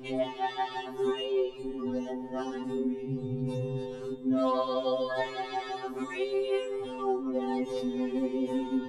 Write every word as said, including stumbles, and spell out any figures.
Everywhere I read, no, every road I take.